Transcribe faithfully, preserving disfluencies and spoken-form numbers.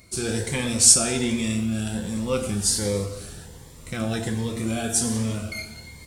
It's uh, kind of sighting and, uh, and looking, so kind of liking the look of that. So I'm gonna